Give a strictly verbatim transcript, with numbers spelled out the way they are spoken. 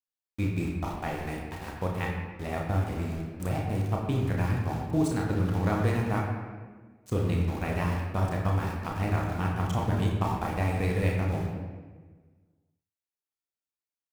อื่นๆต่อไปในอนาคตฮะแล้วก็อย่าลืมแวะไปช้อปปิ้งร้านของผู้สนับสนุนของเราด้วยนะครับส่วนหนึ่งของรายได้ก็จะเข้ามาทำให้เราสามารถทำช่องแบบนี้ต่อไปได้เรื่อยๆครับผม